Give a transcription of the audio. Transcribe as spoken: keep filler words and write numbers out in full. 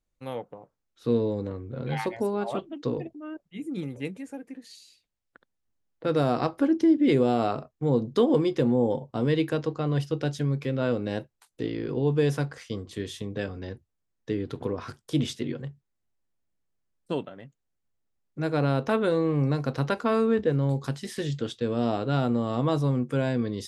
なのか。そうなんだよね。そこはちょっと。ディズニーに限定されてるし。ただ、Apple ティーブイ はもうどう見てもアメリカとかの人たち向けだよねっていう、欧米作品中心だよねっていうところははっきりしてるよね。そうだね。だから多分なんか戦う上での勝ち筋としては、だあの Amazon プライムに